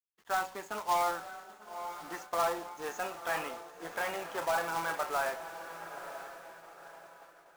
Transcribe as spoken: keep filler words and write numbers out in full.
Transmission और डिस्प्लाइजेशन training, ये training के बारे में हमें बतलाया।